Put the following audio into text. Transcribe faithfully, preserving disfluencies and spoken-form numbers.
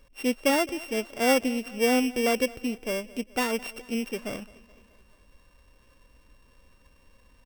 She felt as if all these warm-blooded people debauched into her.